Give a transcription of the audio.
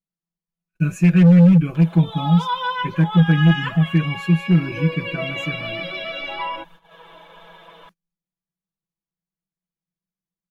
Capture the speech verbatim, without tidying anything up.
La cérémonie de récompense est accompagnée d'une conférence sociologique internationale.